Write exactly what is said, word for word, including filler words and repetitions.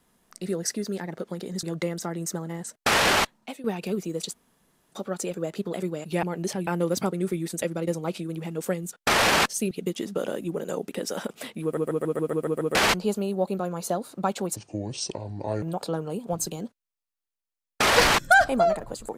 If you'll excuse me, I gotta put blanket in this yo damn sardine smelling ass. Everywhere I go with you, there's just paparazzi everywhere, people everywhere. Yeah, Martin, this how you, I know that's probably new for you since everybody doesn't like you and you have no friends. See, bitches, but uh, you wouldn't know because uh, you were. And here's me walking by myself, by choice. Of course, um, I'm not lonely, once again. Hey, Martin, I got a question for you.